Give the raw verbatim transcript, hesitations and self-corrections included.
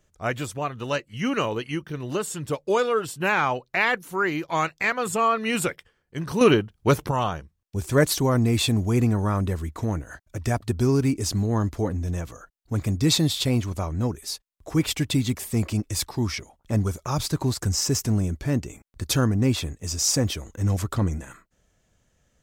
I just wanted to let you know that you can listen to Oilers Now ad-free on Amazon Music, included with Prime. With threats to our nation waiting around every corner, adaptability is more important than ever. When conditions change without notice, quick strategic thinking is crucial. And with obstacles consistently impending, determination is essential in overcoming them.